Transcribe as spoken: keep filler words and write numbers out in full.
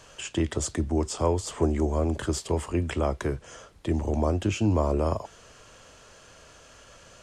steht das Geburtshaus von Johann Christoph Rincklake, dem romantischen Maler.